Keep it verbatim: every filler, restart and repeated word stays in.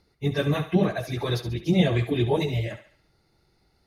Internatūra atliko Respublikinėje vaikų ligoninėje.